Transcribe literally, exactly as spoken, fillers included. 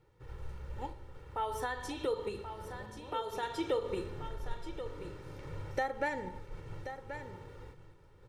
पावसाची टोपी पावसाची पावसाची टोपी पावसाची टोपी टर्बन टर्बन